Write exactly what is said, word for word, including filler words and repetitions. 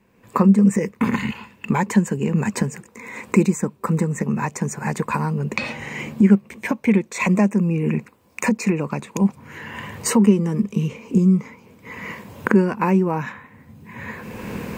검정색 마천석이에요. 마천석. 대리석 검정색 마천석 아주 강한 건데 이거 표피를 잔다듬이를 터치를 넣어가지고 속에 있는 이 인 그 아이와